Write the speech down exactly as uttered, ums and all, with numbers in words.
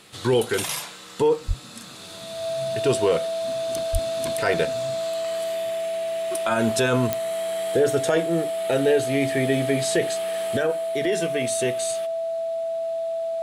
broken, but it does work, kinda. And um, there's the Titan, and there's the E three D V six. Now, it is a V six.